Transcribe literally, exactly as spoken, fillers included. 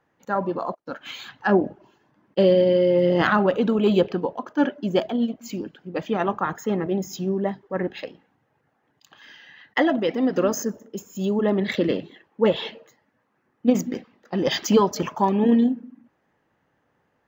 بتاعه بيبقى اكتر، او آه عوائده ليا بتبقى اكتر اذا قلت سيولته، يبقى في علاقه عكسيه ما بين السيوله والربحيه. قال لك بيتم دراسه السيوله من خلال واحد نسبه الاحتياطي القانوني